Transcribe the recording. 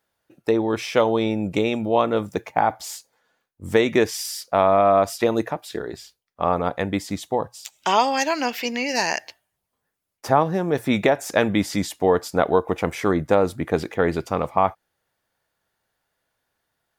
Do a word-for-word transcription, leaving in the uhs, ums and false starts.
they were showing game one of the Caps Vegas uh, Stanley Cup Series on uh, N B C Sports. Oh, I don't know if he knew that. Tell him if he gets N B C Sports Network, which I'm sure he does because it carries a ton of hockey.